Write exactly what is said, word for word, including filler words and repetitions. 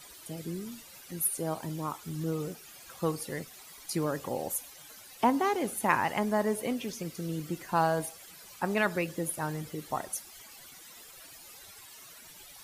steady and still and not move closer to our goals. And that is sad. And that is interesting to me because I'm going to break this down into parts.